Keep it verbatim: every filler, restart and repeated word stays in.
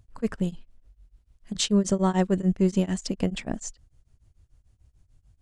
quickly, and she was alive with enthusiastic interest.